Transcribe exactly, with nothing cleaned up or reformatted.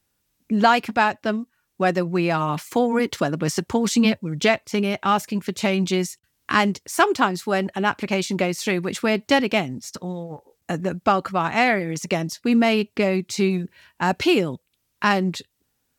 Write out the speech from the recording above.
like about them, whether we are for it, whether we're supporting it, we're rejecting it, asking for changes. And sometimes when an application goes through, which we're dead against, or the bulk of our area is against, we may go to appeal. And